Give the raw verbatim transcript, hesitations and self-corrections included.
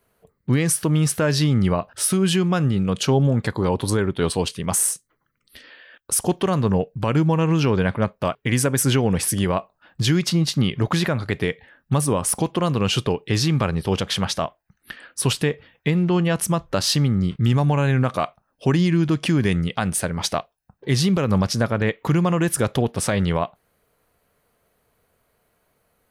ウェストミンスター寺院には数十万人の弔問客が訪れると予想しています。スコットランドのバルモラル城で亡くなったエリザベス女王の棺はじゅういちにちにろくじかんかけて、まずはスコットランドの首都エジンバラに到着しました。そして沿道に集まった市民に見守られる中、ホリールード宮殿に安置されました。エジンバラの街中で車の列が通った際には、